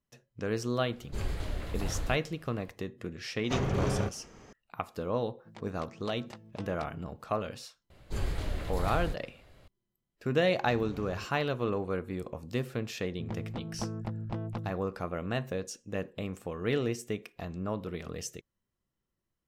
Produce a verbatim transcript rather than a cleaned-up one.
there is lighting. It is tightly connected to the shading process. After all, without light, there are no colors. Or are they? Today I will do a high-level overview of different shading techniques. I will cover methods that aim for realistic and not realistic.